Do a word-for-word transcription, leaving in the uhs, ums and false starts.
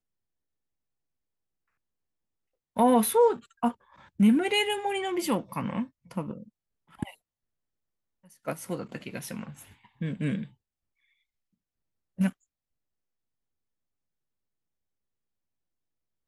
ああ、そう、あ、眠れる森の美女かな多分。確かそうだった気がします。うんうん。な